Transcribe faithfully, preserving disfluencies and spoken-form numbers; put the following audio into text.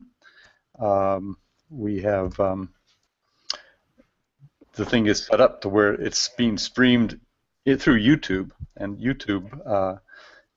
Um, we have um, the thing is set up to where it's being streamed it through YouTube, and YouTube uh,